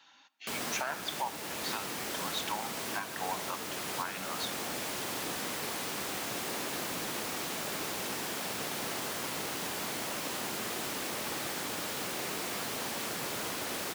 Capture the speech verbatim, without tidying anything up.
He transformed himself into a stone and told the miners.